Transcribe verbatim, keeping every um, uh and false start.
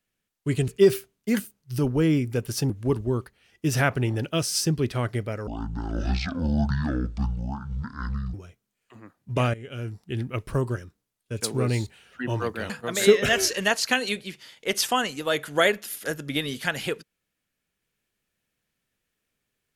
We can, if if the way that the sim would work is happening, then us simply talking about it right now has already all been written anyway mm-hmm. by a, a program that's it running. Oh my God. I mean, so, and that's and that's kind of you, you. It's funny, like right at the, at the beginning, you kind of hit.